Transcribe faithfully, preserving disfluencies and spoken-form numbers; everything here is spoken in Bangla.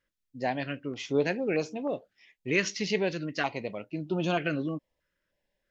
যে আমি এখন একটু শুয়ে থাকবো, রেস্ট নেব। রেস্ট হিসেবে হচ্ছে তুমি চা খেতে পারো। কিন্তু তুমি যখন একটা নতুন